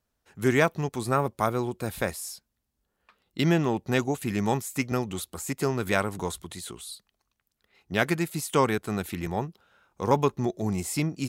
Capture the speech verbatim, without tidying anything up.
Вероятно познава Павел от Ефес. Именно от него Филимон стигнал до спасителна вяра в Господ Исус. Някъде в историята на Филимон робът му Онисим